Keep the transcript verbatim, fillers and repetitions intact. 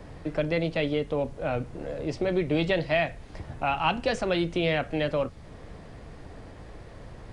कर देनी चाहिए, तो इसमें भी डिवीजन है। आप क्या समझती हैं अपने तौर?